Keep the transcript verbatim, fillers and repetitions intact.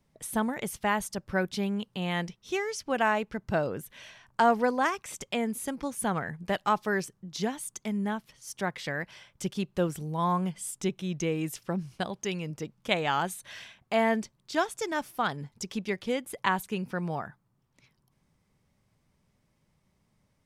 Summer is fast approaching, and here's what I propose. A relaxed and simple summer that offers just enough structure to keep those long, sticky days from melting into chaos, and just enough fun to keep your kids asking for more.